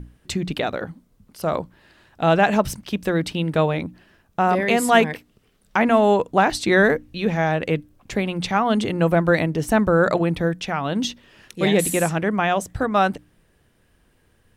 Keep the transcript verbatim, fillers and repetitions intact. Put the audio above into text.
two together. So uh, that helps keep the routine going. Um, Very and smart. Like, I know last year you had a training challenge in November and December, a winter challenge where yes. you had to get one hundred miles per month.